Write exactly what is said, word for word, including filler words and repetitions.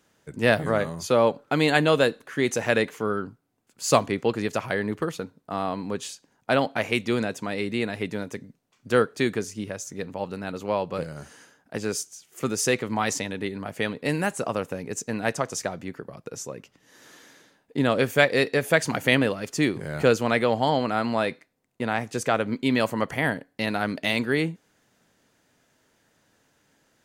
Yeah, right. Know. So, I mean, I know that creates a headache for some people because you have to hire a new person, um, which I don't, I hate doing that to my A D and I hate doing that to Dirk too because he has to get involved in that as well. But yeah. I just, for the sake of my sanity and my family, and that's the other thing. It's, and I talked to Scott Bucher about this, like, you know, it, it affects my family life too. Because yeah. when I go home and I'm like, you know, I just got an email from a parent and I'm angry.